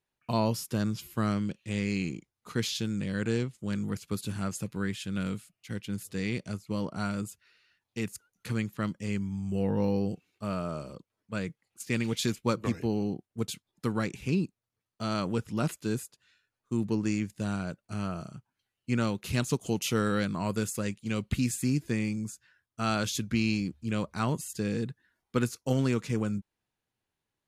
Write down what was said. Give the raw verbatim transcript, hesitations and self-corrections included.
all stems from a Christian narrative when we're supposed to have separation of church and state, as well as it's coming from a moral uh like standing, which is what people, right. which the right hate uh with leftists who believe that uh you know cancel culture and all this like you know P C things uh should be you know ousted, but it's only okay when